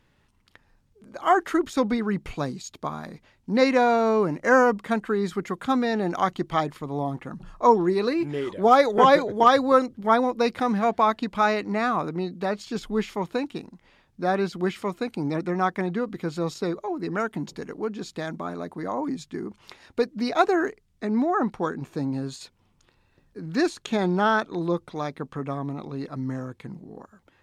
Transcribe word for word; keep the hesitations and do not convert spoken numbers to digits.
Our troops will be replaced by NATO and Arab countries, which will come in and occupy it for the long term. Oh, really? NATO. Why? Why? why won't? Why won't they come help occupy it now? I mean, that's just wishful thinking. That is wishful thinking. They're, they're not going to do it because they'll say, "Oh, the Americans did it. We'll just stand by like we always do." But the other and more important thing is, this cannot look like a predominantly American war.